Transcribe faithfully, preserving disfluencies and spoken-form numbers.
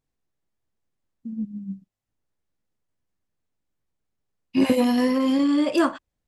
うん。へえ、いや、